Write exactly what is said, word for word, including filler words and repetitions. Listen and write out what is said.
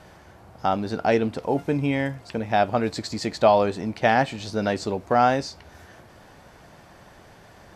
Um, there's an item to open here. It's going to have one hundred sixty-six dollars in cash, which is a nice little prize.